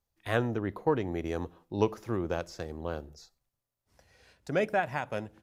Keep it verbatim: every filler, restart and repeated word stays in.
and the recording medium look through that same lens. To make that happen,